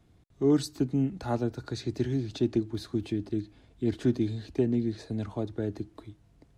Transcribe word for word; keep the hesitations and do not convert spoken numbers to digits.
Өөрсдөд нь таалагдах гэж хэтэрхий хичээдэг бүсгүйчүүдийг ирчүүд ихэнхдээ нэг их сонирхоод байдаггүй.